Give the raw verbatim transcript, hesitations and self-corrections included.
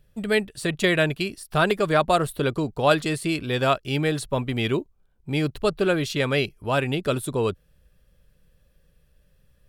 Appointment set చేయడానికి స్థానిక వ్యాపారస్తులకు కాల్ చేసి లేదా ఈమెయిల్స్ పంపి మీరు మీ ఉత్పత్తుల విషయమై వారిని కలుసుకోవచ్చు.